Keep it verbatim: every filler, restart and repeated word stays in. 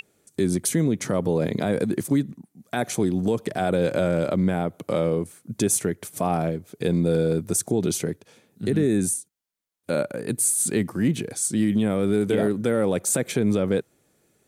is extremely troubling. I, if we actually look at a, a, a map of District Five in the the school district, mm-hmm. it is uh, it's egregious. You, you know, there there, yeah. there are like sections of it